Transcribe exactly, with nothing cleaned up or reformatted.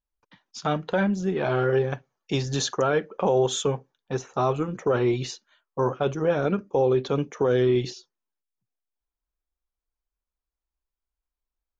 Sometimes the area is described also as Thousand Trace or Adrianopolitan Trace.